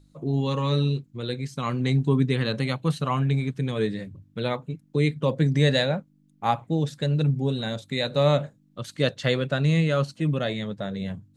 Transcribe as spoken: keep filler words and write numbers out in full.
Overall मतलब कि surrounding को भी देखा जाता है कि आपको सराउंडिंग की कितनी नॉलेज है। मतलब आपको कोई एक टॉपिक दिया जाएगा, आपको उसके अंदर बोलना है, उसकी या तो उसकी अच्छाई बतानी है या उसकी बुराइयां बतानी है।